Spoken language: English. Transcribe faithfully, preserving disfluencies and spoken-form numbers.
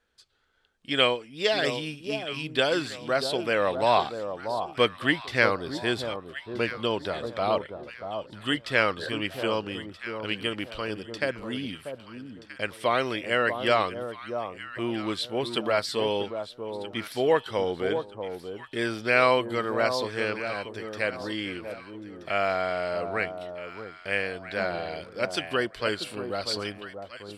You know, yeah, you know, he, yeah, he, he does he wrestle does there a lot, there a lot. But Greektown is his home. Make no doubt about it. Greektown is going to be filming, I mean, going to be playing the Ted Reeve. And finally, Eric Young, who was supposed to wrestle before COVID, is now going to wrestle him at the Ted Reeve uh, rink. And uh, that's a great place for wrestling.